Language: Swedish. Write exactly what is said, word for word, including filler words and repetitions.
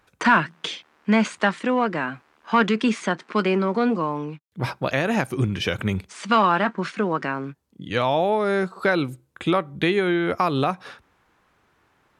Tack. Nästa fråga. Har du kissat på dig någon gång? Va? Vad är det här för undersökning? Svara på frågan. Ja, självklart. Det gör ju alla.